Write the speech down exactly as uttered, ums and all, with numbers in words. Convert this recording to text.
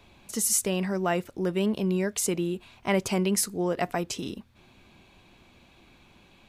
to sustain her life living in New York City and attending school at F I T.